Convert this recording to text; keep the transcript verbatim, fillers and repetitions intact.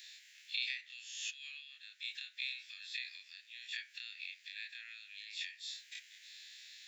He had swallowed a bitter pill for the sake of a new chapter in bilateral relations.